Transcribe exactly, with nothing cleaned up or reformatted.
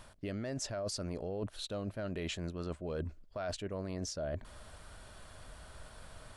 The immense house on the old stone foundations was of wood, plastered only inside.